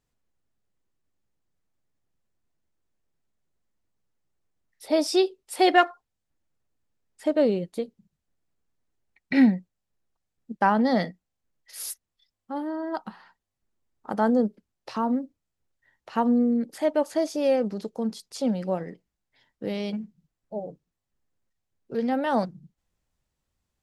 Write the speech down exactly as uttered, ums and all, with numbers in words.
세 시? 새벽? 새벽이겠지? 나는, 아, 아, 나는 밤, 밤, 새벽 세 시에 무조건 취침 이거 할래. 왜, 어, 왜냐면,